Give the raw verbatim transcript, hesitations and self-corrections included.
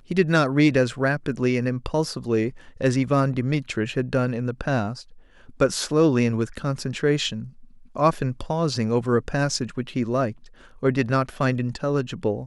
He did not read as rapidly and impulsively as Ivan Dmitrich had done in the past, but slowly and with concentration, often pausing over a passage which he liked or did not find intelligible,